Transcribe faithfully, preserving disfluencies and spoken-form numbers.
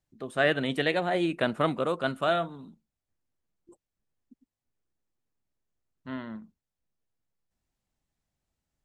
तो शायद नहीं चलेगा भाई, कंफर्म करो कंफर्म। हम्म।